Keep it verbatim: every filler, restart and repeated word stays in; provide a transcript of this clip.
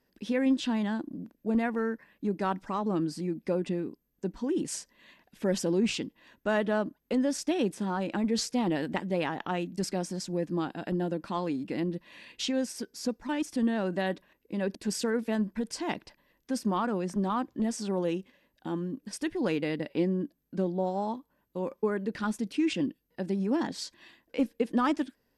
Here in China, whenever you got problems, you go to the police for a solution. But uh, in the States, I understand it. That day I, I discussed this with my another colleague, and she was surprised to know that, you know, to serve and protect, this motto is not necessarily um, stipulated in the law or, or the Constitution of the U S. If if neither